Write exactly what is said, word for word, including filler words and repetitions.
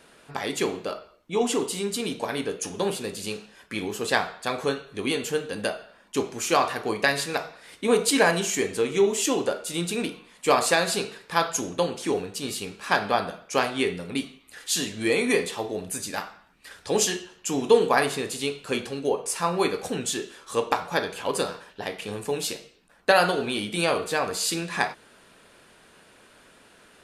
白酒的优秀基金经理管理的主动型的基金，比如说像张坤、刘彦春等等，就不需要太过于担心了。因为既然你选择优秀的基金经理，就要相信他主动替我们进行判断的专业能力是远远超过我们自己的。同时，主动管理型的基金可以通过仓位的控制和板块的调整啊，来平衡风险。当然呢，我们也一定要有这样的心态，